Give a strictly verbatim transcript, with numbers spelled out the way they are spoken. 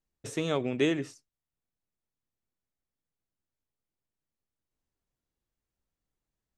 Assim, algum deles?